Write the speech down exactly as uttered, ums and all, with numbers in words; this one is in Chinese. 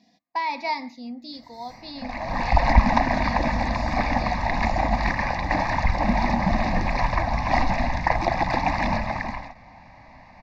拜占庭帝国并培养